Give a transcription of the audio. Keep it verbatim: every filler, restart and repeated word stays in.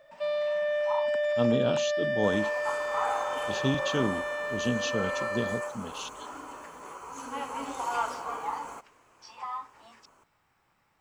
And they asked the boy if he too was in search of the alchemist.